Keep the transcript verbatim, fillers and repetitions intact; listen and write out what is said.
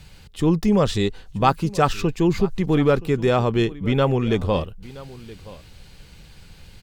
চলতি মাসে বাকি চারশো চৌষট্টি পরিবারকে দেয়া হবে বিনামূল্যে ঘর।